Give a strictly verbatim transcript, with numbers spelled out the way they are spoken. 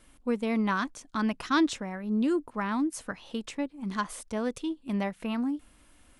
Were there not, on the contrary, new grounds for hatred and hostility in their family?